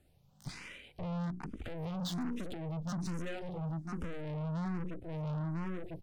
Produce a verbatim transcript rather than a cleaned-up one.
Et vingt-huit, puis qu'il y a des petites heures, il y a des petites, euh, puis qu'il y a des